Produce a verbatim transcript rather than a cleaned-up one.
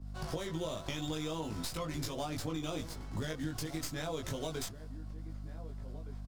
Puebla and Leon starting July twenty-ninth. Grab your tickets now at Columbus.